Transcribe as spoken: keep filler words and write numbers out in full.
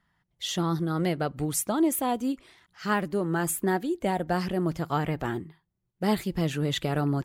شاهنامه و بوستان سعدی هر دو مثنوی در بحر متقاربن. برخی پژوهشگران